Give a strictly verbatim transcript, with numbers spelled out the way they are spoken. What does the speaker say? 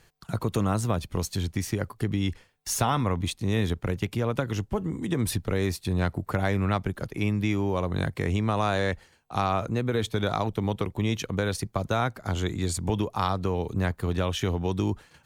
ako to nazvať proste, že ty si ako keby sám robíš, ty nie, že preteky, ale tak, že poď, idem si prejsť nejakú krajinu, napríklad Indiu alebo nejaké Himalaje a nebereš teda auto, motorku, nič a bereš si padák a že ideš z bodu A do nejakého ďalšieho bodu